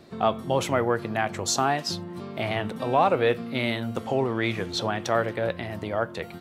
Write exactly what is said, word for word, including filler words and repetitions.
Uh, most of my work in natural science, and a lot of it in the polar regions, so Antarctica and the Arctic.